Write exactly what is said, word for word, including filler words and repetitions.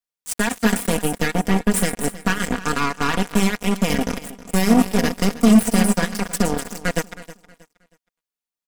Start by saving thirty-three percent with Prime on our body care and candles. Then get a fifteen cent bunch of tools for the